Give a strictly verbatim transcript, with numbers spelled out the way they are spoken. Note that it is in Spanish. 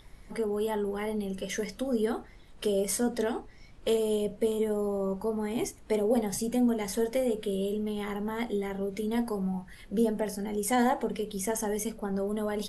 que voy al lugar en el que yo estudio, que es otro, eh, pero ¿cómo es? Pero bueno, sí tengo la suerte de que él me arma la rutina como bien personalizada, porque quizás a veces cuando uno va al